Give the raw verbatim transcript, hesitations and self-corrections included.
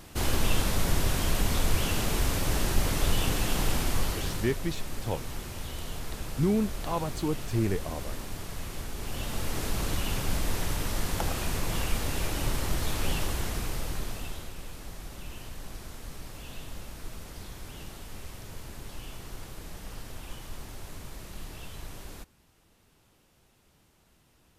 Ist wirklich toll. Nun aber zur Telearbeit.